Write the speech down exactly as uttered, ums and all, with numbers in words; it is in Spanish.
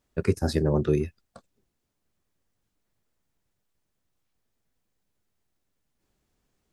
lo que estás haciendo con tu vida.